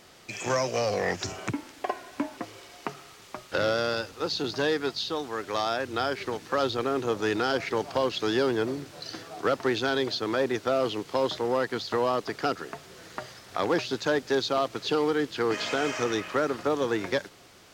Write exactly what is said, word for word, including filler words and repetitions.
Grow old. Uh, this is David Silverglide, National President of the National Postal Union, representing some eighty thousand postal workers throughout the country. I wish to take this opportunity to extend to the credibility